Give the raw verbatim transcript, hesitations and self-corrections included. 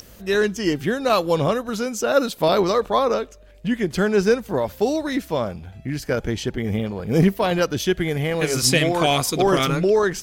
Guarantee if you're not one hundred percent satisfied with our product, you can turn this in for a full refund. You just got to pay shipping and handling. And then you find out the shipping and handling it's is the same more, cost of the or product. It's more